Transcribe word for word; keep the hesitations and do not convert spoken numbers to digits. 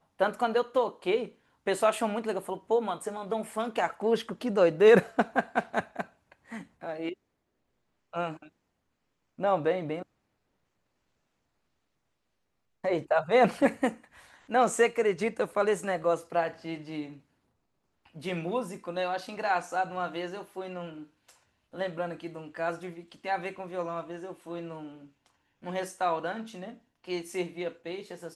Tanto quando eu toquei, o pessoal achou muito legal. Falou, pô, mano, você mandou um funk acústico, que doideira. Aí, aham. Não, bem, bem. Aí, tá vendo? Não, você acredita? Eu falei esse negócio pra ti de, de músico, né? Eu acho engraçado. Uma vez eu fui num. Lembrando aqui de um caso de, vi- que tem a ver com violão. Uma vez eu fui num, num restaurante, né? Que servia peixe, essas